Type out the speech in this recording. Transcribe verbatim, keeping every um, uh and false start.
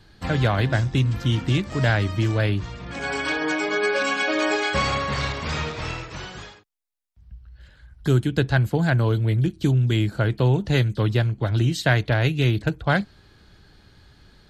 Theo dõi bản tin chi tiết của đài vê o a. Cựu Chủ tịch thành phố Hà Nội Nguyễn Đức Chung bị khởi tố thêm tội danh quản lý sai trái gây thất thoát